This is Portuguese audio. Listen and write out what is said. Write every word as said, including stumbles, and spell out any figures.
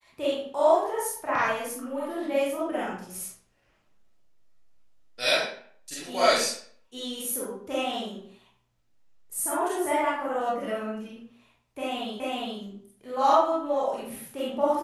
Tem outras praias muito deslumbrantes. É? Tipo E quais? isso tem São José da Coroa Grande, tem, tem logo no, tem Porto